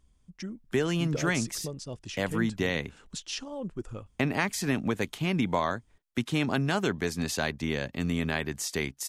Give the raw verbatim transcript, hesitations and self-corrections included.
billion drinks every day. Was charmed with her. An accident with a candy bar became another business idea in the United States.